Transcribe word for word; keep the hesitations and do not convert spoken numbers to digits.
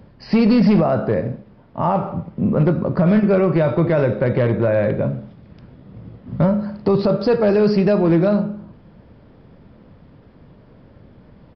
सीधी सी बात है, आप मतलब कमेंट करो कि आपको क्या लगता है क्या रिप्लाई आएगा। हाँ, तो सबसे पहले वो सीधा बोलेगा